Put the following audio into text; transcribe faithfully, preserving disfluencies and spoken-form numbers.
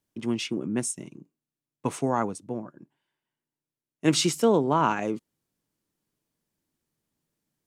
when she went missing, before I was born. And if she's still alive,